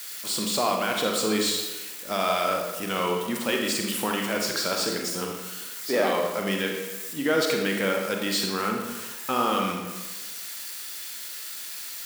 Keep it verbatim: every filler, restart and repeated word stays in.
some solid matchups. At least, uh, you know, you've played these teams before and you've had success against them. So, yeah. I mean, it, you guys can make a, a decent run. Um,